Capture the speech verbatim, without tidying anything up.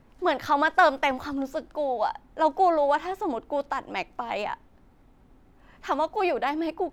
เหมือนเขามาเติมเต็มความรู้สึกกูอะแล้วกูรู้ว่าถ้าสมมติกูตัดแม็กไปอะถามว่ากูอยู่ได้ไหมกู